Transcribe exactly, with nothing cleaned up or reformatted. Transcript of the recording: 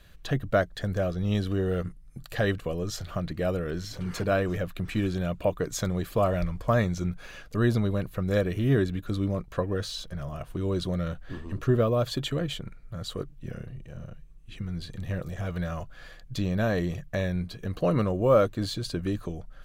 Take it back ten thousand years, we were cave dwellers and hunter-gatherers, and today we have computers in our pockets and we fly around on planes. And the reason we went from there to here is because we want progress in our life. We always want to mm-hmm. improve our life situation. That's what you know uh, humans inherently have in our D N A, and employment or work is just a vehicle